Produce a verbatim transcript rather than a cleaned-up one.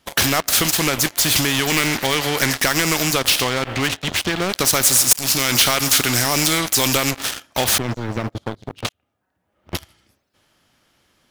knapp fünfhundertsiebzig Millionen Euro entgangene Umsatzsteuer durch Diebstähle. Das heißt, es ist nicht nur ein Schaden für den Handel, sondern auch für unsere gesamte Volkswirtschaft.